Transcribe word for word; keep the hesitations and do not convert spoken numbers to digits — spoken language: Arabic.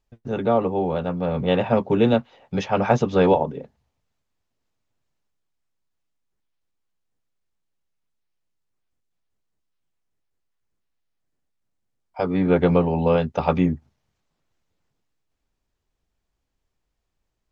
نرجع له هو. انا ب... يعني احنا كلنا مش هنحاسب زي بعض يعني. حبيبي يا جمال، والله انت حبيبي.